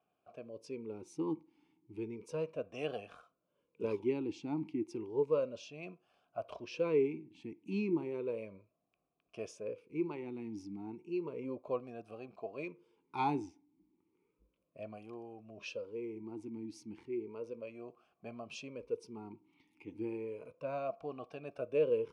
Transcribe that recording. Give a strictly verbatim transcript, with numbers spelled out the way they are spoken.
אתם רוצים לעשות, ונמצא את הדרך להגיע לשם, כי אצל רוב האנשים התחושה היא שאם היה להם כסף, אם היה להם זמן, אם היו כל מיני דברים קורים, אז הם היו מאושרים, אז הם היו שמחים, אז הם היו מממשים את עצמם. כן. ואתה פה נותן את הדרך